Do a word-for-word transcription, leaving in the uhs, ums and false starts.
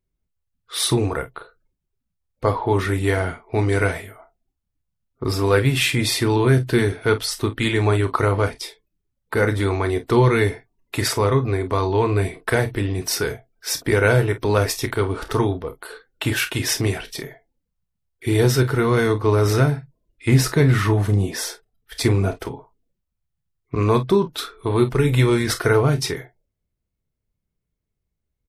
Сумрак. Похоже, я умираю. Зловещие силуэты обступили мою кровать. Кардиомониторы, кислородные баллоны, капельницы, спирали пластиковых трубок, кишки смерти. Я закрываю глаза и скольжу вниз, в темноту. Но тут выпрыгиваю из кровати.